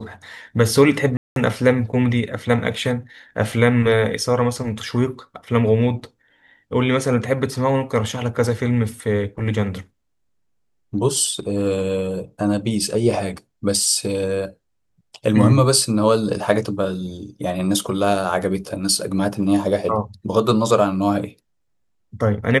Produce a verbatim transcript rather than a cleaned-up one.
بس قول لي تحب مثلا افلام كوميدي، افلام اكشن، افلام آه، اثاره مثلا تشويق، افلام غموض؟ قول لي مثلا تحب تسمعه، ممكن ارشح لك كذا فيلم في كل جندر. بص، آه انا بيس اي حاجه، بس آه المهم امم. بس ان هو الحاجه تبقى ال- يعني الناس كلها عجبتها، الناس اجمعت ان هي حاجه حلوه اه. بغض النظر عن نوعها ايه. طيب